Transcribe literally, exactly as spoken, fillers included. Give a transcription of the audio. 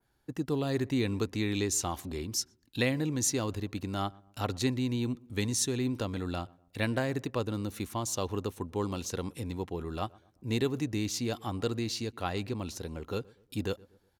ആയിരത്തി തൊള്ളായിരത്തി എൺപത്തിയേഴിലെ SAFF games, Lionel Messi അവതരിപ്പിക്കുന്ന അർജന്റീനയും വെനിസ്വേലയും തമ്മിലുള്ള രണ്ടായിരത്തി പതിനൊന്ന് ഫിഫ സൗഹൃദ ഫുട്ബോൾ മത്സരം എന്നിവ പോലുള്ള നിരവധി ദേശീയ, അന്തർദേശീയ കായിക മത്സരങ്ങൾക്ക് ഇത്